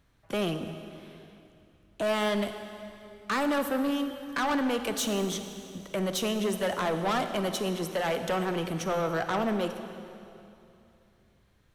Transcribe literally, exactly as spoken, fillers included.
thing. And I know for me, I want to make a change, and the changes that I want and the changes that I don't have any control over, I want to make